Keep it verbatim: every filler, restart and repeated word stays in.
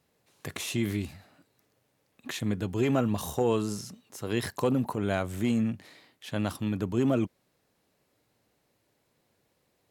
תקשיבי, כשמדברים על מחוז, צריך קודם כל להבין שאנחנו מדברים על